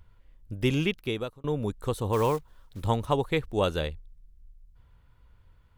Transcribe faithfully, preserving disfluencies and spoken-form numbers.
দিল্লীত কেইবাখনো মুখ্য চহৰৰ ধ্বংসাবশেষ পোৱা যায়।